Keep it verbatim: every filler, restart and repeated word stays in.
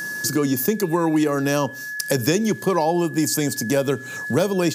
ago, you think of where we are now, and then you put all of these things together. Revelation